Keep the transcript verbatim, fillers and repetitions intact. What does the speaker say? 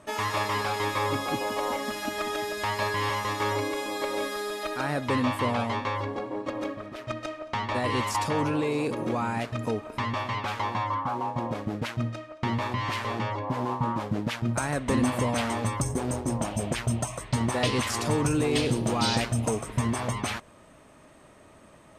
I have been informed that it's totally wide open. I have been informed that it's totally wide open.